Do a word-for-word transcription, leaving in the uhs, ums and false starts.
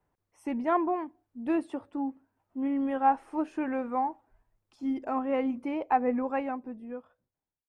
C'est bien bon, deux surtout, murmura Fauchelevent, qui, en réalité, avait l'oreille un peu dure.